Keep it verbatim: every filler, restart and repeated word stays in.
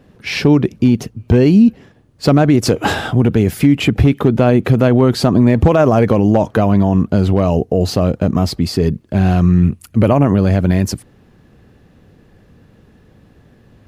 should it be? So maybe it's a, would it be a future pick? Could they could they work something there? Port Adelaide have got a lot going on as well, also, it must be said. Um, but I don't really have an answer.